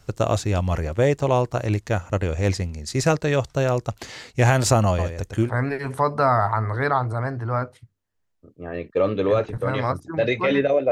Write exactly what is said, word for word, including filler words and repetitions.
tätä asiaa Maria Veitolalta, eli Radio Helsingin sisältöjohtajalta, ja hän sanoi, että kyllä... يعني الكلام دلوقتي في الرجالي ده ولا